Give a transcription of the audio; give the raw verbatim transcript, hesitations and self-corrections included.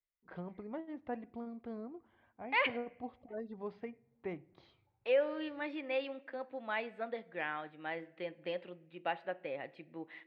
Campo, imagina você tá ali plantando, aí chega por trás de você e tec. Eu imaginei um campo mais underground, mais dentro, debaixo da terra. Tipo,